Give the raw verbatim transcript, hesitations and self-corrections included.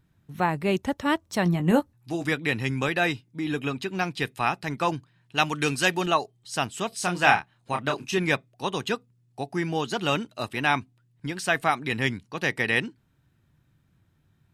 và gây thất thoát cho nhà nước. Vụ việc điển hình mới đây bị lực lượng chức năng triệt phá thành công là một đường dây buôn lậu, sản xuất xăng giả, hoạt động chuyên nghiệp, có tổ chức, có quy mô rất lớn ở phía Nam. Những sai phạm điển hình có thể kể đến: